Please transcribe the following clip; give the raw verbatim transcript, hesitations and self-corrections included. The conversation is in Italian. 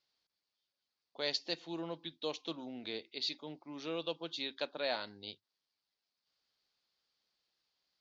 Queste furono piuttosto lunghe e si conclusero dopo circa tre anni.